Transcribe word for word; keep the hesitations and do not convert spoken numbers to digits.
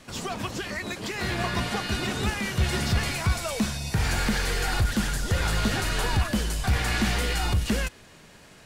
Representing the game, motherfucker, your name is a chain hollow.